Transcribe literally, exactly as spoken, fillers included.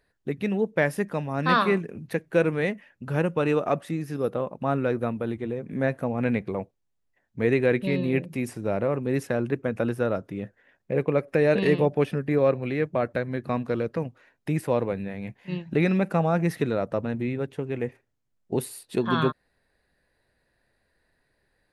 लेकिन वो पैसे कमाने के हाँ। चक्कर में घर परिवार, अब चीज चीज बताओ, मान लो एग्जाम्पल के लिए मैं कमाने निकला हूँ, मेरे घर की नीड हम्म। तीस हजार है और मेरी सैलरी पैंतालीस हजार आती है। मेरे को लगता है यार एक हम्म। अपॉर्चुनिटी और मिली है, पार्ट टाइम में काम कर लेता हूँ, तीस और बन जाएंगे। हम्म। लेकिन मैं कमा किसके लिए रहा था? अपने बीवी बच्चों के लिए। उस जो जो हाँ।